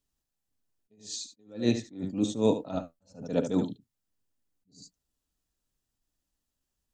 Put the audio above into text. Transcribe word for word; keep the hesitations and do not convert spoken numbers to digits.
Es, le vale incluso a- hasta terapéutico.